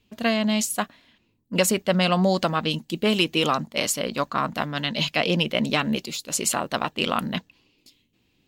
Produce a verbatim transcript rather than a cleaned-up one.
treeneissä. Ja sitten meillä on muutama vinkki pelitilanteeseen, joka on tämmöinen ehkä eniten jännitystä sisältävä tilanne.